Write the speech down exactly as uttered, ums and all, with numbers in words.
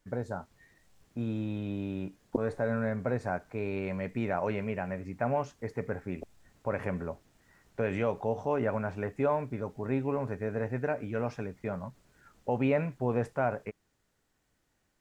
empresa y puedo estar en una empresa que me pida, oye, mira, necesitamos este perfil, por ejemplo. Entonces yo cojo y hago una selección, pido currículums, etcétera, etcétera, y yo lo selecciono. O bien puedo estar